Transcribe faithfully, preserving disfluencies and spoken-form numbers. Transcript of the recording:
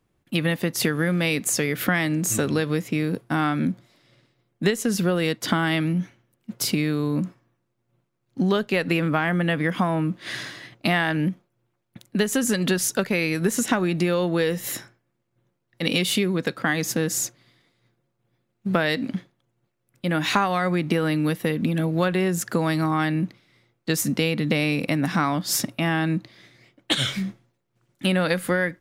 even if it's your roommates or your friends mm-hmm. that live with you, um, this is really a time to look at the environment of your home. And this isn't just, okay, this is how we deal with an issue, with a crisis, but, you know, how are we dealing with it? You know, what is going on just day to day in the house? And, you know, if we're